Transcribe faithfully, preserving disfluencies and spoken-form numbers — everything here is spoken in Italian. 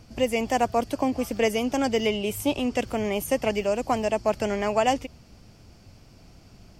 Presenta il rapporto con cui si presentano delle ellissi interconnesse tra di loro quando il rapporto non è uguale al triangolo.